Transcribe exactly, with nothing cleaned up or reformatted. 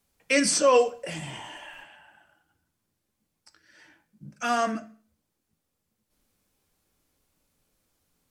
And so, um